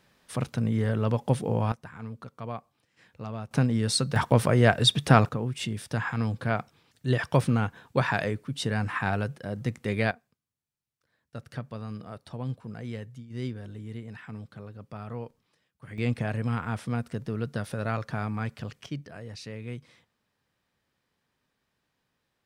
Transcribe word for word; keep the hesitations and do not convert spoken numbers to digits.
afartan iyo laba qof oo hadda xanuunka qaba. labaatan iyo saddex qof ayaa isbitaalka u jiifta xanuunka. lix qofna waxa ay ku jiraan xaalad degdega. dad ka badan toban kun ayaa diiday baa la yiri in xanuunka laga baaro. ku-xigeenka arrimaha caafimaadka dowladda federaalka Michael Kidd ayaa sheegay